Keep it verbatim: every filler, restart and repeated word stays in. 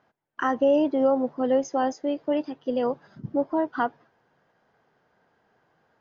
আগেয়ে দুয়ো মুখলৈ চোৱা-চুই কৰি থাকিলেও মুখৰ ভাব